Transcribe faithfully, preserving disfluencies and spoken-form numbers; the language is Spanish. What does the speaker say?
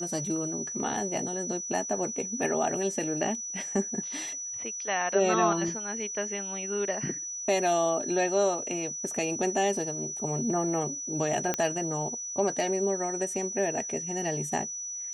los ayudo nunca más, ya no les doy plata porque me robaron el celular. Sí, claro, no, es Pero, una situación muy dura. pero luego, eh, pues caí en cuenta de eso, que como no, no, voy a tratar de no cometer el mismo error de siempre, ¿verdad? Que es generalizar.